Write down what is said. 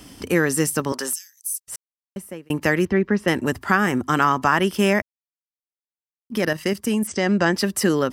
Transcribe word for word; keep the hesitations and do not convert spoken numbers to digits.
irresistible desserts. Saving thirty-three percent with Prime on all body care. Get a fifteen-stem bunch of tulips